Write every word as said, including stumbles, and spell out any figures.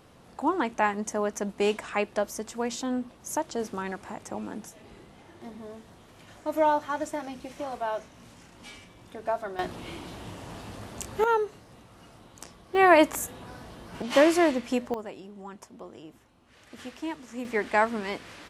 Go on like that until it's a big, hyped-up situation, such as minor Pat Tillman's. Mm-hmm. Overall, how does that make you feel about your government? Um, you know, it's, those are the people that you want to believe. If you can't believe your government,